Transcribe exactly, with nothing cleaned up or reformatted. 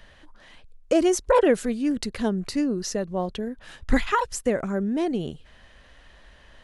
"It is better for you to come too," said Walter. "Perhaps there are many."